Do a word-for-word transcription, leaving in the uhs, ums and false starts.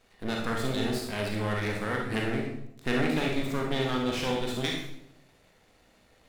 And that person is, as you already have heard, Henry. Henry, thank you for being on the show this week.